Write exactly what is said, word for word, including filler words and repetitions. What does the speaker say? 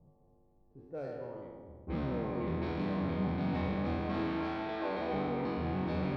The stage volume.